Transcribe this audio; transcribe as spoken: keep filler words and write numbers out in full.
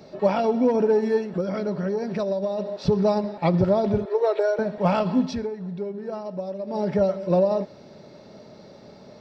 waxaa ugu horeeyay madaxweyne ku-xigeenka labaad Suldaan Cabdiqaadir Luga Dheere waxaa ku jiray gudoomiyaha baarlamaanka labaad